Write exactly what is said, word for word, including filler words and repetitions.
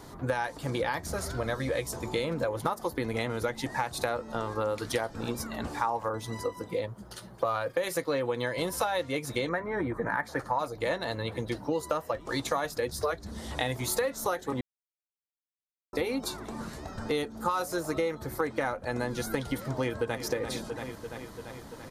that can be accessed whenever you exit the game. That was not supposed to be in the game. It was actually patched out of uh, the Japanese and PAL versions of the game. But basically, when you're inside the exit game menu, you can actually pause again, and then you can do cool stuff like retry, stage select. And if you stage select when you stage, it causes the game to freak out and then just think you've completed the next stage.